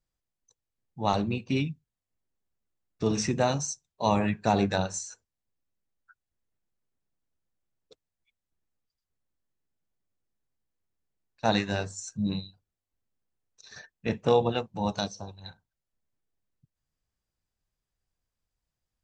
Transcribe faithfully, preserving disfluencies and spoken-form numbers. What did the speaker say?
वाल्मीकि, तुलसीदास और कालिदास। कालिदास। हम्म। ये तो मतलब बहुत आसान है।